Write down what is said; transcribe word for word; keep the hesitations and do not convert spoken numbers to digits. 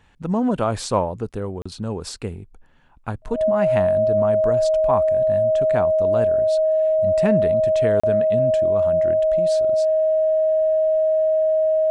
The moment I saw that there was no escape, I put my hand in my breast pocket and took out the letters, intending to tear them into a hundred pieces.